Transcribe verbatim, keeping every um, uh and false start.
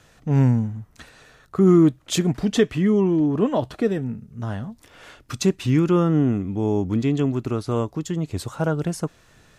음, 그 지금 부채 비율은 어떻게 됐나요? 부채 비율은 뭐 문재인 정부 들어서 꾸준히 계속 하락을 했었고